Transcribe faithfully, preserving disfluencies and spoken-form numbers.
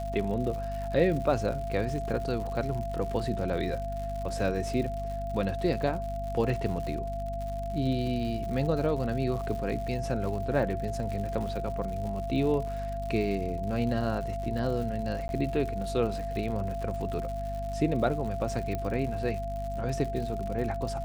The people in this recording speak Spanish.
este mundo. A mí me pasa que a veces trato de buscarle un propósito a la vida. O sea, decir, bueno, estoy acá por este motivo. Y me he encontrado con amigos que por ahí piensan lo contrario, piensan que no estamos acá por ningún motivo, que no hay nada destinado, no hay nada escrito y que nosotros escribimos nuestro futuro. Sin embargo, me pasa que por ahí, no sé, a veces pienso que por ahí las cosas